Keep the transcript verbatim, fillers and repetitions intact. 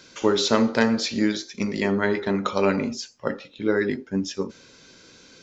were sometimes used in the American colonies, particularly Pennsylvania.